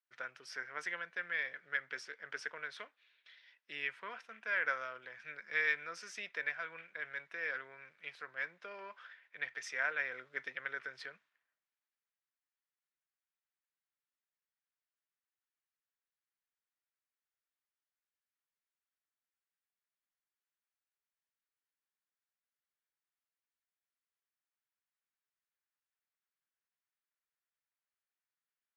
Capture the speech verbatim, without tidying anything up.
Entonces, básicamente me, me empecé, empecé con eso y fue bastante agradable. Eh, no sé si tenés algún, en mente algún instrumento en especial, hay algo que te llame la atención.